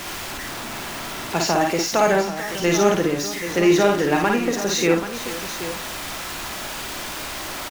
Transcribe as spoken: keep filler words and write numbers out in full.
Passada aquesta hora, les ordres de dissoldre la manifestació